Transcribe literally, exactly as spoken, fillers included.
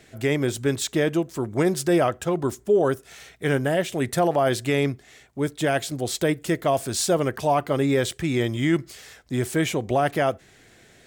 The game has been scheduled for Wednesday, October fourth, in a nationally televised game with Jacksonville State. Kickoff is seven o'clock on E S P N U. The official blackout